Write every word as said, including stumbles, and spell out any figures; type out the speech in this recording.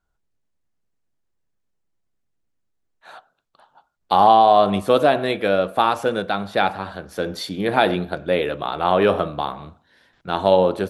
哦，你说在那个发生的当下，他很生气，因为他已经很累了嘛，然后又很忙，然后就